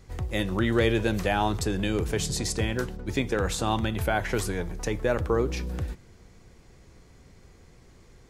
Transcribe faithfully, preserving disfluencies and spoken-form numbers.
and re-rated them down to the new efficiency standard. We think there are some manufacturers that are going to take that approach.